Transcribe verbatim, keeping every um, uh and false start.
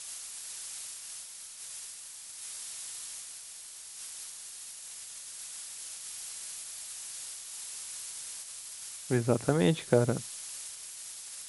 Exatamente, cara.